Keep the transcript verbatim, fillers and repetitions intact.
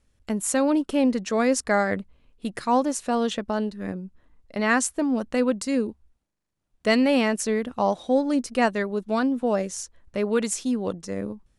And so when he came to Joyous-Gard, he called his fellowship unto him, and asked them what they would do. Then they answered, all wholly together with one voice, they would as he would do.